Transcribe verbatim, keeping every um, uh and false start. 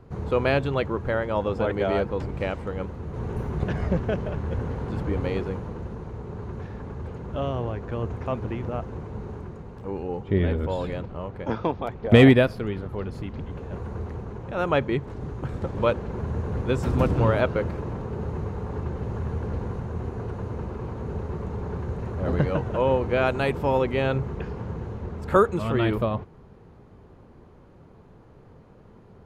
So imagine like repairing all those oh enemy God. vehicles and capturing them. Just be amazing. Oh my God, I can't believe that. Ooh, nightfall again. Oh, okay. Oh my God. Maybe that's the reason for the C P cap. Yeah, that might be. But this is much more epic. There we go. Oh God, nightfall again. It's curtains oh, for nightfall. you.